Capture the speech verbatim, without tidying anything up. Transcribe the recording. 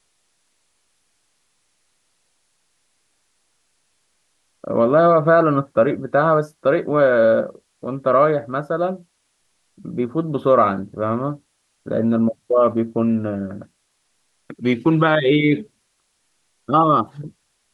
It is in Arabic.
والله هو فعلا الطريق بتاعها، بس الطريق و... وانت رايح مثلا بيفوت بسرعة، انت فاهمة؟ لأن الموضوع بيكون بيكون بقى ايه. اه